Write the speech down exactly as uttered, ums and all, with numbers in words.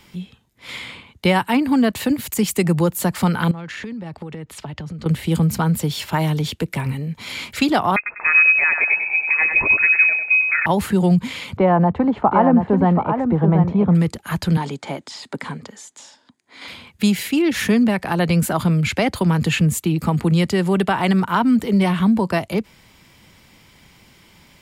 Der hundertfünfzigste Geburtstag von Arnold Schönberg wurde zweitausendvierundzwanzig feierlich begangen. Viele Orte Aufführung, der natürlich vor allem der natürlich für sein Experimentieren mit Atonalität bekannt ist. Wie viel Schönberg allerdings auch im spätromantischen Stil komponierte, wurde bei einem Abend in der Hamburger Elb